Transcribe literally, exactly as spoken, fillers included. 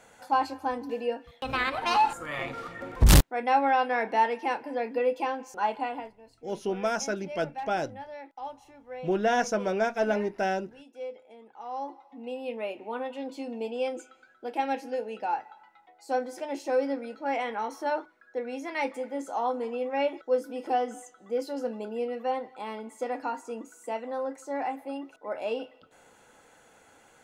Clash of Clans video. Anonymous? Right. Right now we're on our bad account because our good account's iPad has no screen. O sumasalipad-pad mula sa mga kalangitan. We did an all minion raid, one hundred two minions. Look how much loot we got. So I'm just gonna show you the replay, and also the reason I did this all minion raid was because this was a minion event, and instead of costing seven elixir, I think, or eight,